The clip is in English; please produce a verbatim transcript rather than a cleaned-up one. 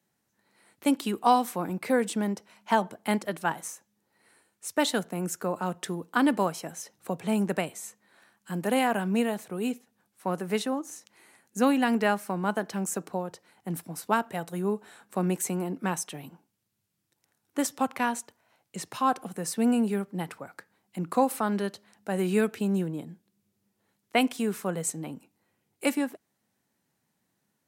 Thank you all for encouragement, help and advice. Special thanks go out to Anne Borchers for playing the bass, Andrea Ramirez Ruiz for the visuals, Zoe Langdell for mother tongue support, and François Perdriau for mixing and mastering. This podcast is part of the Swinging Europe Network and co-funded by the European Union. Thank you for listening. If you have